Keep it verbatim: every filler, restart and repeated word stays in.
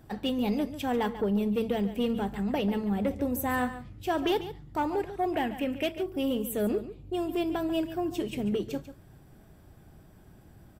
Tin nhắn được cho là của nhân viên đoàn phim vào tháng bảy năm ngoái được tung ra, cho biết có một hôm đoàn phim kết thúc ghi hình sớm, nhưng viên Băng Nghiên không chịu chuẩn bị cho